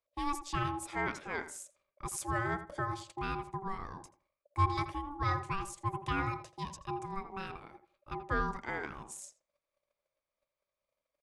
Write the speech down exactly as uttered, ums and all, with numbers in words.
He was James Harthouse, a suave, polished man of the world, good-looking, well-dressed, with a gallant yet indolent manner, and bold eyes.